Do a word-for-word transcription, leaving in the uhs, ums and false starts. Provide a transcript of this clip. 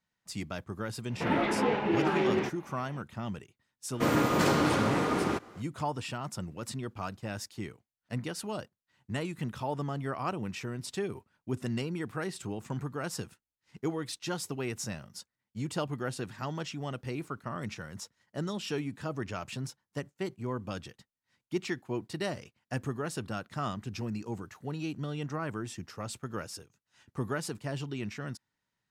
To you by Progressive Insurance. Whether you love true crime or comedy, celebrity, you call the shots on what's in your podcast queue. And guess what? Now you can call them on your auto insurance too with the Name Your Price tool from Progressive. It works just the way it sounds. You tell Progressive how much you want to pay for car insurance, and they'll show you coverage options that fit your budget. Get your quote today at Progressive dot com to join the over twenty-eight million drivers who trust Progressive. Progressive Casualty Insurance.